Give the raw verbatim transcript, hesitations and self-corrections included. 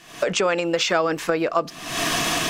joining the show and for your observations.